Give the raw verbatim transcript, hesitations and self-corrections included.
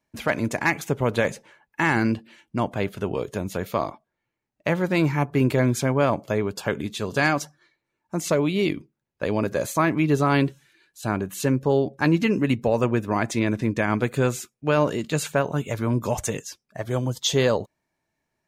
threatening to axe the project and not pay for the work done so far. Everything had been going so well, they were totally chilled out, and so were you. They wanted their site redesigned, sounded simple, and you didn't really bother with writing anything down because, well, it just felt like everyone got it. Everyone was chill.